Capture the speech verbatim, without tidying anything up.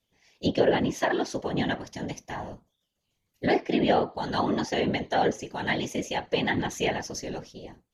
y que organizarlo suponía una cuestión de Estado. Lo escribió cuando aún no se había inventado el psicoanálisis y apenas nacía la sociología.